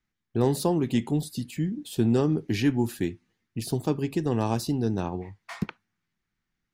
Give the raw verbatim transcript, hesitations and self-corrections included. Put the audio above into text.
L'ensemble qu'ils constituent se nomme gébophée, ils sont fabriqués dans la racine d'un arbre.